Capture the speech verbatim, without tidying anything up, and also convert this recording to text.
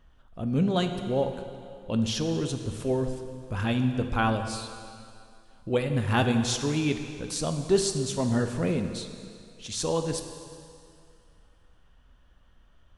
A moonlight walk on the shores of the Forth behind the palace, when, having strayed at some distance from her friends, she saw this